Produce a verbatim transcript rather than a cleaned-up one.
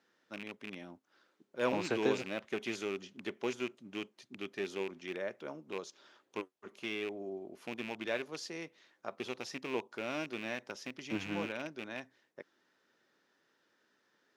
na minha opinião. É um doze, né? Porque o tesouro, depois do, do, do tesouro direto, é um doze. Porque o, o fundo imobiliário, você, a pessoa está sempre locando, né? Está sempre gente uhum. morando, né?